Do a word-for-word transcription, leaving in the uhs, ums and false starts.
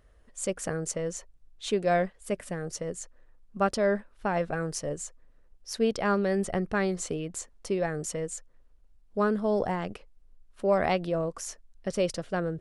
six ounces, sugar, six ounces, butter, five ounces, sweet almonds and pine seeds, two ounces, one whole egg, four egg yolks, a taste of lemon